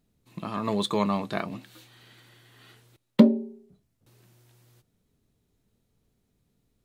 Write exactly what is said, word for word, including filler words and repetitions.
I don't know what's going on with that one.